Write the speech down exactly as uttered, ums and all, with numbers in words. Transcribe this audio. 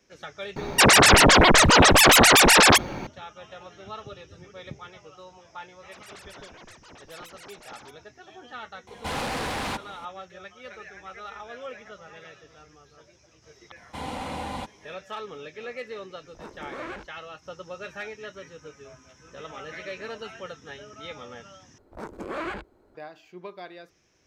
सकाळी चहा प्यायच्या मग तो बरोबर आहे, तुम्ही पहिले पाणी ठेवतो, मग पाणी वगैरे पितो, त्याच्यानंतर मी चहा पिला तर त्याला पण चहा टाकतो. त्याला आवाज दिला की येतो, तो माझा आवाज ओळखीचा झालेला आहे त्याच्यावर माझा. त्याला चाल म्हणलं की लगेच येऊन जातो ते चहा. चार वाजता तर बगर सांगितल्याच येतो तो, त्याला म्हणायची काही गरजच पडत नाही, ये म्हणायचं. त्या शुभ कार्यास